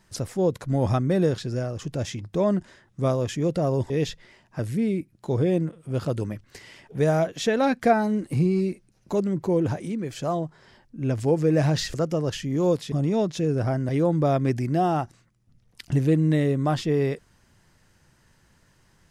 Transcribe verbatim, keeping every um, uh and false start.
שפות כמו המלך, שזה הרשות השלטון, והרשויות האחרות יש אבי, כהן וכדומה. והשאלה כאן היא, קודם כל, האם אפשר לבוא ולהשוות הרשויות שמניות שהן היום במדינה לבין מה ש...